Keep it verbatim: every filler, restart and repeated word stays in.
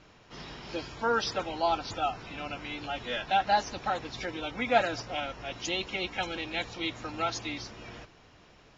the first of a lot of stuff, you know what I mean? Like yeah. that that's the part that's tricky. Like we got a, a, a J K coming in next week from Rusty's.